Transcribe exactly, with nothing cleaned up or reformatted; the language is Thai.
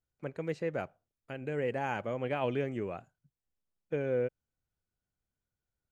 มันก็ไม่ใช่แบบ under radar แปลว่ามันก็เอาเรื่องอยู่อ่ะเออ